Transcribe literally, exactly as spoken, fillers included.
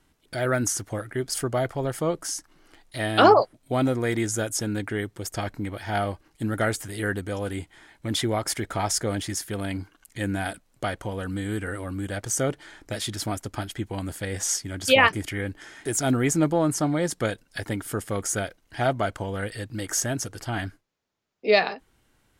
I run support groups for bipolar folks. And oh. one of the ladies that's in the group was talking about how, in regards to the irritability, when she walks through Costco and she's feeling in that bipolar mood or, or mood episode, that she just wants to punch people in the face, you know, just yeah. walking through. And it's unreasonable in some ways, but I think for folks that have bipolar, it makes sense at the time. Yeah.